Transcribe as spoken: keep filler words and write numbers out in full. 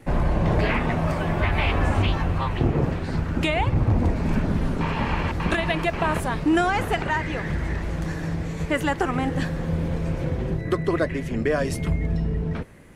¿Qué? Raven, ¿qué pasa? No es el radio. Es la tormenta. Doctora Griffin, vea esto.